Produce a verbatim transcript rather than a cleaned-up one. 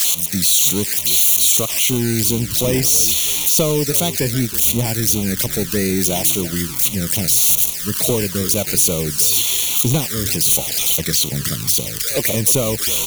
these structures in place. So the fact that he had his in a couple of days after we, you know, kind of recorded those episodes is not really his fault, I guess is what I'm trying to say. Okay. And so